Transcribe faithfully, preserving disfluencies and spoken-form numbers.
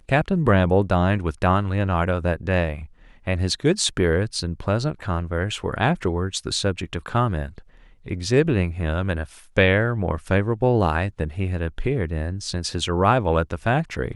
Captain Bramble dined with Don Leonardo that day, and his good spirits and pleasant converse were afterwards the subject of comment, exhibiting him in a fair, more favorable light than he had appeared in since his arrival at the factory.